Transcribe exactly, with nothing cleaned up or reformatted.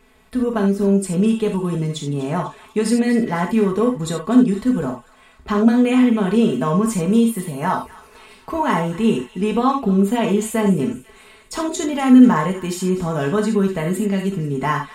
유튜브 방송 재미있게 보고 있는 중이에요. 요즘은 라디오도 무조건 유튜브로. 박막내 할머니 너무 재미있으세요. 콩 아이디 리버 공사일사님. 청춘이라는 말의 뜻이 더 넓어지고 있다는 생각이 듭니다.